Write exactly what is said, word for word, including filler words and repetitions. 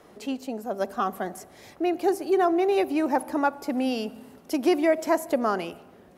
teachings of the conference. I mean, because, you know, many of you have come up to me to give your testimony